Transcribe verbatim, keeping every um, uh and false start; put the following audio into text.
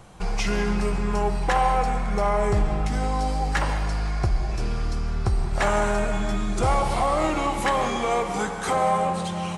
Dreamed of nobody like you, and I've heard of a love that comes